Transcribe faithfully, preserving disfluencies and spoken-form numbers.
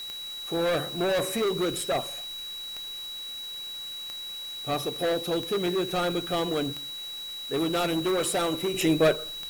for more feel-good stuff. Apostle Paul told Timothy the time would come when they would not endure sound teaching, but